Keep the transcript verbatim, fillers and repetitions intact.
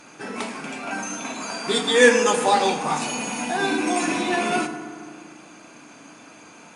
Begin the final battle.